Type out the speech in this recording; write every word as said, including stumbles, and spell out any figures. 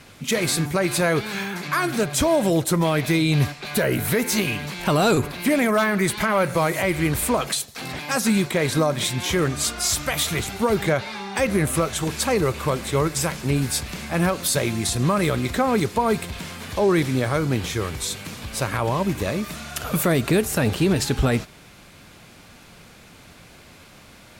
Jason Plato, and the Torval to my Dean, Dave Vitti. Hello. Fueling Around is powered by Adrian Flux. As the U K's largest insurance specialist broker, Adrian Flux will tailor a quote to your exact needs and help save you some money on your car, your bike, or even your home insurance. So how are we, Dave? Very good, thank you, Mister Plato.